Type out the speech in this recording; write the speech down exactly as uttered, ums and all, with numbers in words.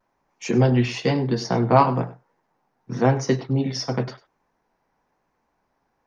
Chemin du Chêne de Saint-Barbe, vingt-sept mille cent quatre-vingts